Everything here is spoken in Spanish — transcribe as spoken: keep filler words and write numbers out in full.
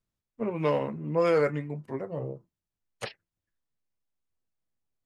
Bueno, no, no debe haber ningún problema, ¿verdad?